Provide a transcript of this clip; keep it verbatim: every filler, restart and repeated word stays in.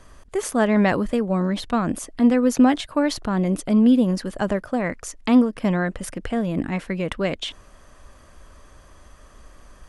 This letter met with a warm response, and there was much correspondence and meetings with other clerics, Anglican or Episcopalian, I forget which.